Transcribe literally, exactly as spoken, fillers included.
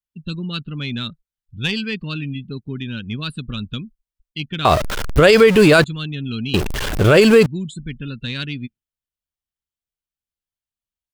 తగుమాత్రమైన railway కాలనీతో కూడిన నివాస ప్రాంతం. ఇక్కడ ప్రైవేటు యాజమాన్యంలోని రైల్వే గూడ్స్ పెట్టెల తయారీ